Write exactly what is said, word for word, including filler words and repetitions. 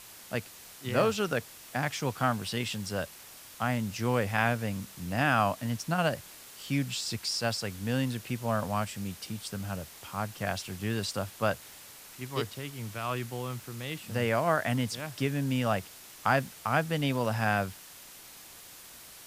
Like, yeah. those are the actual conversations that I enjoy having now. And it's not a huge success. Like, millions of people aren't watching me teach them how to podcast or do this stuff, but people it, are taking valuable information. They are, and it's yeah. given me, like, I've I've been able to have